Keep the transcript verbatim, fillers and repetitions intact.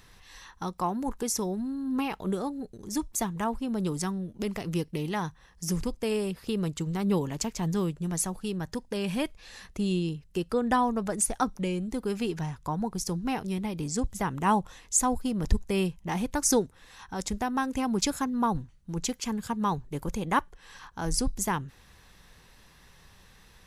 À, có một cái số mẹo nữa giúp giảm đau khi mà nhổ răng bên cạnh việc đấy là dùng thuốc tê. Khi mà chúng ta nhổ là chắc chắn rồi, nhưng mà sau khi mà thuốc tê hết thì cái cơn đau nó vẫn sẽ ập đến thưa quý vị. Và có một cái số mẹo như thế này để giúp giảm đau sau khi mà thuốc tê đã hết tác dụng. À, chúng ta mang theo một chiếc khăn mỏng, một chiếc chăn khăn mỏng để có thể đắp, à, giúp giảm